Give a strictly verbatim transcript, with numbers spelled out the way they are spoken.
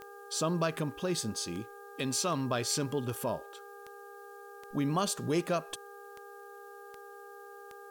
some by complacency, and some by simple default. We must wake up to